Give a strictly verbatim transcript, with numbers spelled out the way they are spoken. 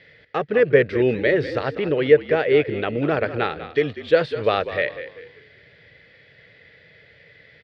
اپنے bed room میں ذاتی نوعیت کا ایک نمونہ رکھنا دلچسپ بات ہے۔